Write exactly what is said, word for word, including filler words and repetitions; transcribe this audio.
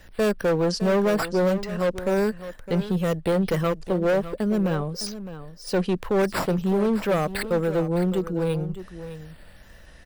Hercule was no less willing to help her than he had been to help the wolf and the mouse, so he poured some healing drops over the wounded wing.